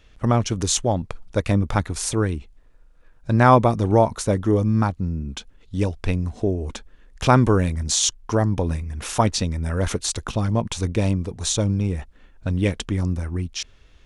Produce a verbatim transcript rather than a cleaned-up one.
From out of the swamp there came a pack of three, and now about the rocks there grew a maddened, yelping horde, clambering and scrambling and fighting in their efforts to climb up to the game that was so near and yet beyond their reach.